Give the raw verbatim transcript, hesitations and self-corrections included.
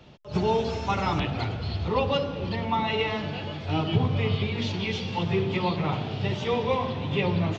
Двох параметрах. Робот не має бути більш ніж один кілограм. Для цього є у нас